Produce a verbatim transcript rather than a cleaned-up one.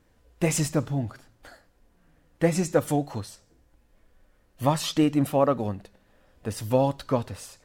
Das ist der Punkt. Das ist der Fokus. Was steht im Vordergrund? Das Wort Gottes.